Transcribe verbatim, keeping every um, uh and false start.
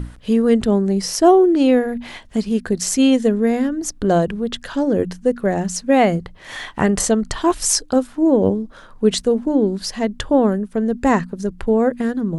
He went only so near that he could see the ram's blood which colored the grass red, and some tufts of wool which the wolves had torn from the back of the poor animal.